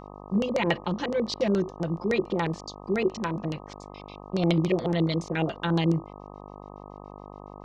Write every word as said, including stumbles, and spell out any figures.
we've had a hundred shows of great guests, great topics, and you don't want to miss out on